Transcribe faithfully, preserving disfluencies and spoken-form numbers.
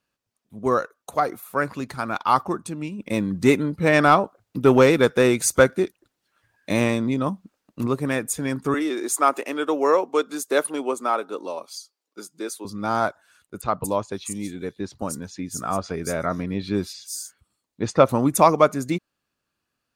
were quite frankly kind of awkward to me and didn't pan out the way that they expected. And, you know, looking at ten and three, it's not the end of the world, but this definitely was not a good loss. This this was not the type of loss that you needed at this point in the season. I'll say that. I mean, it's just, it's tough. When we talk about this defense,